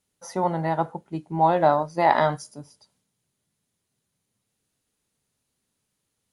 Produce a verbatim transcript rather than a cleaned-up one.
Die Situation in der Republik Moldau sehr ernst ist.